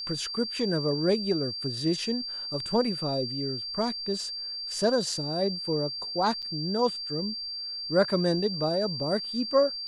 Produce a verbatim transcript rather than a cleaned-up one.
prescription of a regular physician of twenty-five years' practice set aside for a quack nostrum recommended by a barkeeper?